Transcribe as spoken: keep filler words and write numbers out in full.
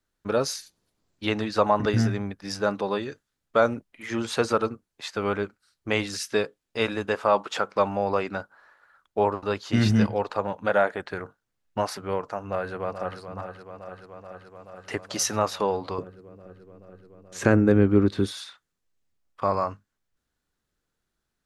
biraz. Yeni bir Hı zamanda hı. izlediğim bir diziden dolayı. Ben Jules Caesar'ın işte böyle mecliste elli defa bıçaklanma olayını, oradaki Hı işte hı. ortamı merak ediyorum. Nasıl bir ortamda acaba tarzında. Tepkisi nasıl oldu? Sen de mi Brutus falan.